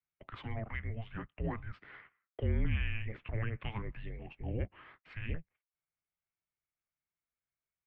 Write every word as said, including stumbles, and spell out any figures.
que son los ritmos y actuales con eh, instrumentos antiguos, ¿no? ¿Sí?